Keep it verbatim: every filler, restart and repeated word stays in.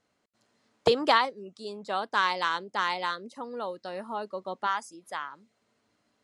點解唔見左大欖大欖涌路對開嗰個巴士站